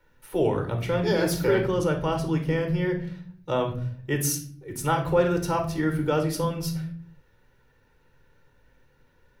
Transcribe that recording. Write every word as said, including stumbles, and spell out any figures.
four. I'm trying to yeah, be as critical fair. as I possibly can here. Um, it's it's not quite at the top tier of Fugazi songs.